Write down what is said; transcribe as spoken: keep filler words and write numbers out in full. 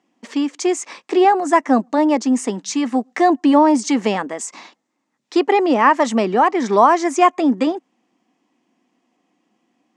cinquenta, criamos a campanha de incentivo Campeões de Vendas, que premiava as melhores lojas e atendentes